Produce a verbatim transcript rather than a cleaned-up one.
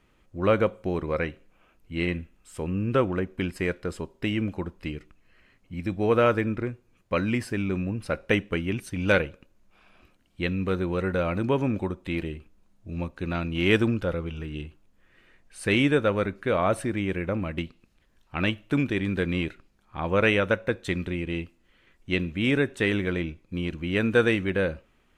உலகப்போர் வரை ஏன் சொந்த உழைப்பில் சேர்த்த சொத்தையும் கொடுத்தீர். இது போதாதென்று பள்ளி செல்லும் முன் சட்டைப்பையில் சில்லறை. எண்பது வருட அனுபவம் கொடுத்தீரே, உமக்கு நான் ஏதும் தரவில்லையே. செய்த தவறுக்கு ஆசிரியரிடம் அடி. அனைத்தும் தெரிந்த நீர் அவரை அதட்டச் சென்றீரே. என் வீரச் செயல்களில் நீர் வியந்ததை விட